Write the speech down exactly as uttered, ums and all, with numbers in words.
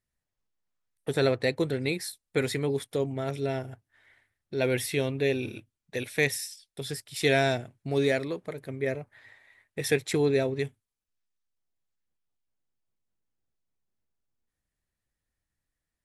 O sea, la batalla contra Nyx, pero sí me gustó más la, la versión del, del Fez. Entonces quisiera modearlo para cambiar ese archivo de audio.